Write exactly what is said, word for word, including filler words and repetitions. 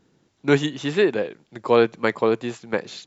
no he he said that the quali~ my qualities match